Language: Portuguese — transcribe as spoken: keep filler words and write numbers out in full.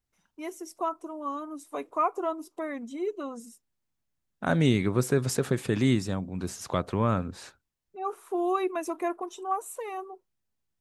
E esses quatro anos, foi quatro anos perdidos? Amiga, você, você foi feliz em algum desses quatro anos? Eu fui, mas eu quero continuar sendo.